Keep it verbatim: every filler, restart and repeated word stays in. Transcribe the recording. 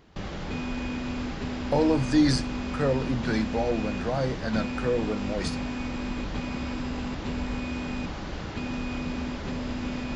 All of these curl into a ball when dry and uncurl when moistened.